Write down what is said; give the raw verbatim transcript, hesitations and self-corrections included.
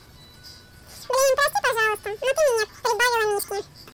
Блин, прости, пожалуйста, но ты меня прибавила мишки.